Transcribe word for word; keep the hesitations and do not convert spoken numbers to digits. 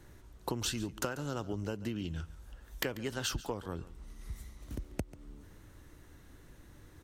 com si dubtara de la bondat divina, que havia de socórrer-lo.